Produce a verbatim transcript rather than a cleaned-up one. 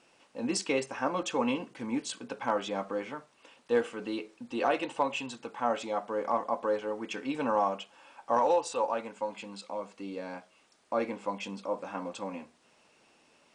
In this case, the Hamiltonian commutes with the parity operator. Therefore, the, the eigenfunctions of the parity opera operator, which are even or odd, are also eigenfunctions of the uh, eigenfunctions of the Hamiltonian.